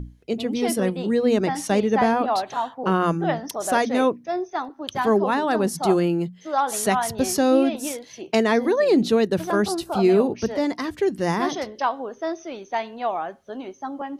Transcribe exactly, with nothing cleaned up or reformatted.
interviews that I really am excited about. Um, side note, for a while I was doing sex episodes, and I really enjoyed the first few, but then after that,